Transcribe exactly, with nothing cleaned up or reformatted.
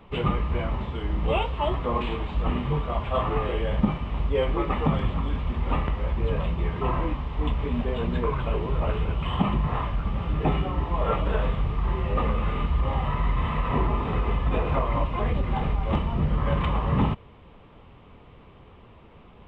down to yeah, okay. Darnwood and look up up there, yeah. Yeah, we guys literally come there. Yeah, yeah. We've been down there, so we're over. Yeah.